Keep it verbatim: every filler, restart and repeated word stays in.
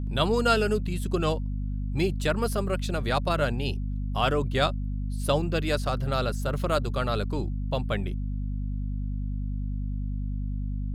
నమూనాలను తీసుకునో మీ చర్మ సంరక్షణ వ్యాపారాన్ని ఆరోగ్య, సౌందర్య సాధనాల సరఫరా దుకాణాలకు పంపండి.